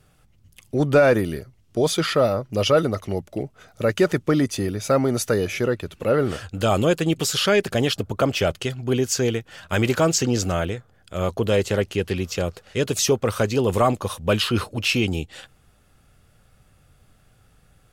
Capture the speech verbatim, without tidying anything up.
Ударили по США, нажали на кнопку, ракеты полетели, самые настоящие ракеты, правильно? Да, но это не по США, это, конечно, по Камчатке были цели. Американцы не знали, куда эти ракеты летят. Это все проходило в рамках больших учений.